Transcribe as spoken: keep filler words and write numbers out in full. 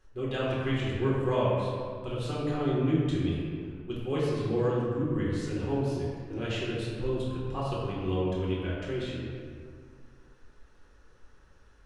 No doubt the creatures were frogs, but of some kind new to me, with voices more lugubrious and homesick than I should have supposed could possibly belong to any Bactrian.